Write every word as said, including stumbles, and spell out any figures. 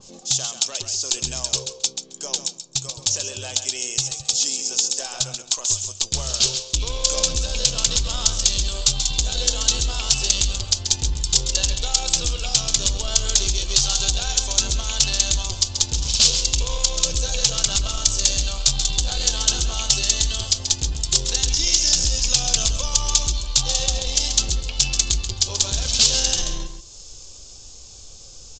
Shine bright so they know. Go, go, tell it like it is. Jesus died on the cross for the world. Go, tell it on the mountain, tell it on the mountain. Then the God so loved the world, He gave His Son to die for the man them. Oh, tell it on the mountain, tell it on the mountain. Then Jesus is Lord of all, hey, over everything.